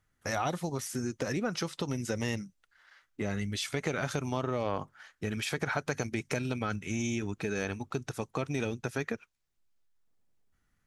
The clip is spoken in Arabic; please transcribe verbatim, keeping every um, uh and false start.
عارفه بس تقريبا شفته من زمان. يعني مش فاكر آخر مرة. يعني مش فاكر حتى كان بيتكلم عن ايه وكده، يعني ممكن تفكرني لو انت فاكر.